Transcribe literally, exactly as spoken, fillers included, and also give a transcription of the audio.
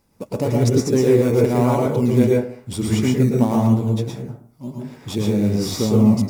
A ta investice je ve finále o tom, že zruším ten plán toho večera. Že z